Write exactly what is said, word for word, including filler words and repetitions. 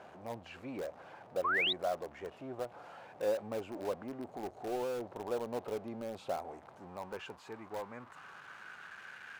não desvia da realidade objetiva, mas o Abílio colocou o problema noutra dimensão e que não deixa de ser igualmente